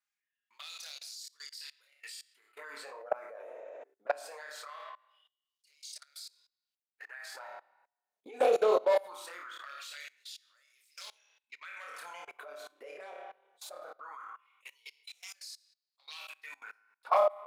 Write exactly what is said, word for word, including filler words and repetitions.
Montage is a great segue. This carries in what I got. Best thing I saw, Tage Thompson. The next line. You guys know the Buffalo Sabres are excited this year, right? If you don't, you might want to tune in because they got something brewing. And it has a lot to do with tough